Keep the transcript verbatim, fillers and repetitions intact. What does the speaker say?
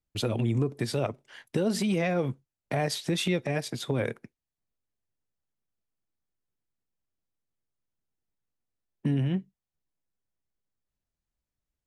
So when you look this up, does he have ass? Does she have acid sweat? Mm-hmm.